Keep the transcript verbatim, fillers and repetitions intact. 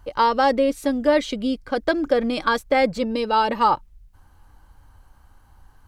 आवा दे संघर्श गी खत्म करने आस्तै जिम्मेवार हा।